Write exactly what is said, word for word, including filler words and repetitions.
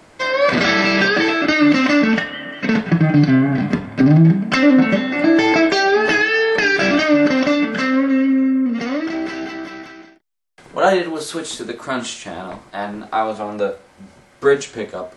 What I did was switch to the crunch channel, and I was on the bridge pickup